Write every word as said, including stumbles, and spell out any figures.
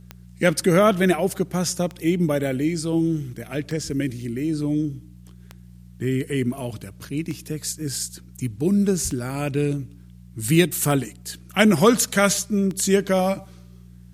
Ihr habt es gehört, wenn ihr aufgepasst habt, eben bei der Lesung, der alttestamentlichen Lesung, die eben auch der Predigtext ist, die Bundeslade wird verlegt. Ein Holzkasten, circa